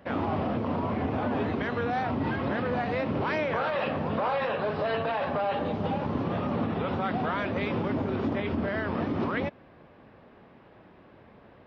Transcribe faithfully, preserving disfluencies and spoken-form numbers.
Remember that? Remember that hit? Blam! Brian, Brian, let's head back, Brian. Looks like Brian Hayden went to the state fair and was bringing